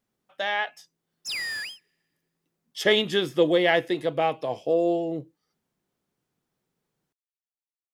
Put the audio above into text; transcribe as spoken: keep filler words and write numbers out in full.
that changes the way I think about the whole